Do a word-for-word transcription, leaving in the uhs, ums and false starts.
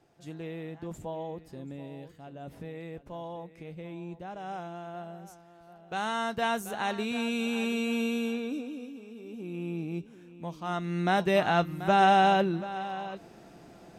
اجل دو فاطمه خلف پاک حیدر است، بعد از علی محمد اول.